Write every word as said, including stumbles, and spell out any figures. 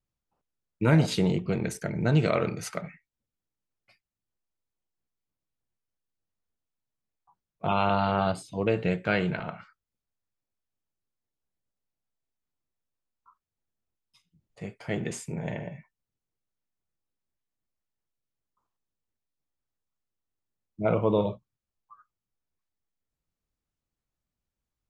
何しに行くんですかね。何があるんですかね。あー、それでかいな。でかいですね。なるほど。